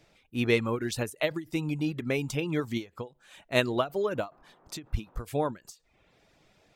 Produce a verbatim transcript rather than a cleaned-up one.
eBay Motors has everything you need to maintain your vehicle and level it up to peak performance.